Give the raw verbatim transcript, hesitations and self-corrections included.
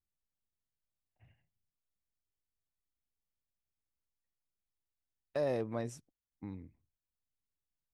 É, mas. hum,